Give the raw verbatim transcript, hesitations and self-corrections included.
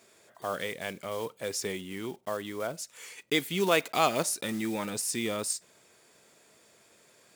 R A N O S A U R U S. If you like us and you want to see us